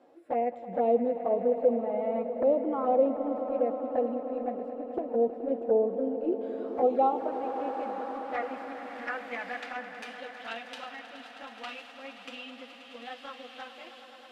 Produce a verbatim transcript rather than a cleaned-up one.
Fat dry milk powder से मैं क्यों बना रही हूँ उसकी रेसिपी का लिंक भी मैं डिस्क्रिप्शन बॉक्स में छोड़ दूँगी। और यहाँ पर देखिए कि दूध पहले से थोड़ा ज़्यादा था, दूध जब फ्राई हुआ है तो इसका वाइट वाइट ग्रीन जैसे थोड़ा सा होता है